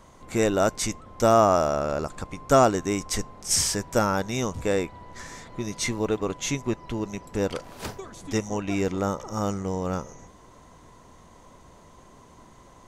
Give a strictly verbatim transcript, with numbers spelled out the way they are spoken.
che è la città, la capitale dei Cetani, ok? Quindi ci vorrebbero cinque turni per demolirla. Allora,